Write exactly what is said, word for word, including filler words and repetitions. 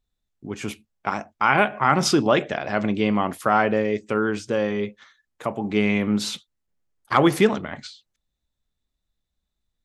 which was I, I honestly like that, having a game on Friday, Thursday, couple games. How are we feeling, Max?